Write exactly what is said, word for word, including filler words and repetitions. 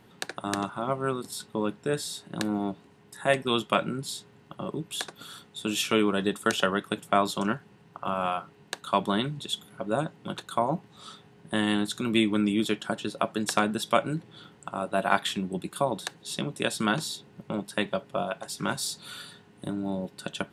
Uh, however, let's go like this, and we'll tag those buttons. Uh, oops. So just show you what I did first. I right-clicked File Zoner, uh, call Blaine. Just grab that. Went to call, and it's going to be when the user touches up inside this button, uh, that action will be called. Same with the S M S. We'll take up uh, S M S, and we'll touch up